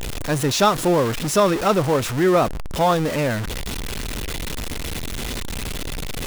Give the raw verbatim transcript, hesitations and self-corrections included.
As they shot forward, he saw the other horse rear up, pawing the air.